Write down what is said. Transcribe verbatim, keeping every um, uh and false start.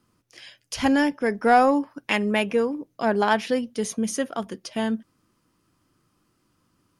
Tanner, Gregor and McGill are largely dismissive of the term.